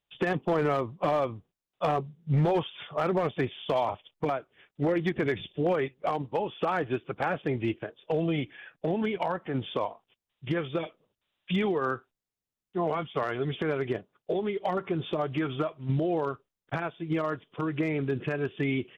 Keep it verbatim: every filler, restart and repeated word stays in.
standpoint of, of uh, most, I don't want to say soft, but where you could exploit on both sides is the passing defense. Only, only Arkansas gives up fewer. Oh, I'm sorry. Let me say that again. Only Arkansas gives up more passing yards per game than Tennessee,